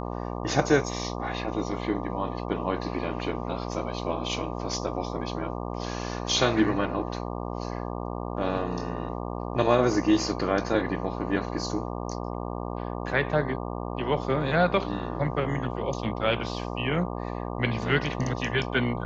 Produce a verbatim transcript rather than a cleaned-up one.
Ich hatte jetzt, ich hatte so viel um die Ohren. Ich bin heute wieder im Gym nachts, aber ich war schon fast eine Woche nicht mehr. Schande über mein Haupt. Ähm, normalerweise gehe ich so drei Tage die Woche. Wie oft gehst du? Drei Tage die Woche? Ja, doch. Hm. Kommt bei mir auch so drei bis vier. Wenn ich wirklich motiviert bin,